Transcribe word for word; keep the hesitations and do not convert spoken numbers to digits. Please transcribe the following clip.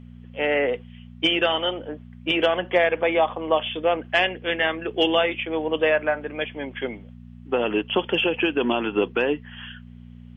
e, İranın İranı qərbə yaxınlaşdıran ən önəmli olay kimi bunu dəyərləndirmək mümkünmü? Bəli, çox təşəkkür edirəm Əliza bəy.